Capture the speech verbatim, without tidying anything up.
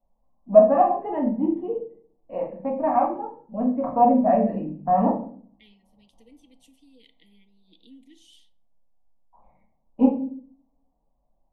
بس انا ممكن اديكي آه، فكره عامه وانتي اختاري انت عايزه ايه، فاهمه؟ ايوه فهماكي. طب انتي بتشوفي يعني انجلش؟